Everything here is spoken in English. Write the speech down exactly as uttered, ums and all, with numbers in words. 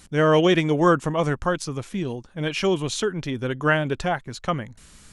They are awaiting the word from other parts of the field, and it shows with certainty that a grand attack is coming.